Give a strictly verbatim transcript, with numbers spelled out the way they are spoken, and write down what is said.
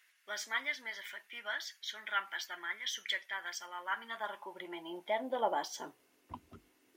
Les malles més efectives són rampes de malla subjectades a la làmina de recobriment intern de la bassa.